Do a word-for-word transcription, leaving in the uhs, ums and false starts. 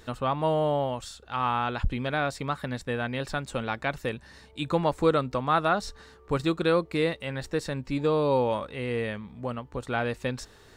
Nos vamos a las primeras imágenes de Daniel Sancho en la cárcel y cómo fueron tomadas, pues yo creo que en este sentido, eh, bueno, pues la defensa